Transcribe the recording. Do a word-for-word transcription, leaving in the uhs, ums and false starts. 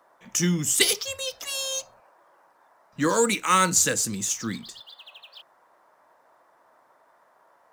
To Sesame Street? You're already on Sesame Street.